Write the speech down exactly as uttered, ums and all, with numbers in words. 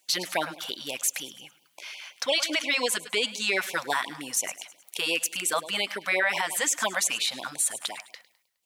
from K E X P. twenty twenty-three was a big year for Latin music. K E X P's Albina Cabrera has this conversation on the subject.